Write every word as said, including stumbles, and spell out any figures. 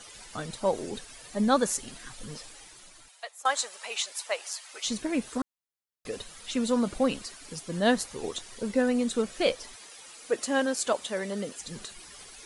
I'm told, another scene happened. At sight of the patient's face, which is very frightening, good, she was on the point, as the nurse thought, of going into a fit, but Turner stopped her in an instant.